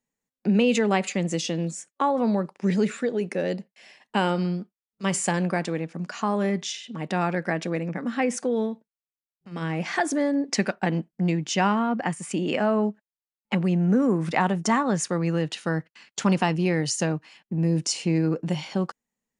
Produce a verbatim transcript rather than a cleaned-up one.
major life transitions. All of them were really, really good. Um, my son graduated from college, my daughter graduating from high school. My husband took a new job as a C E O, and we moved out of Dallas, where we lived for twenty-five years. So we moved to the Hill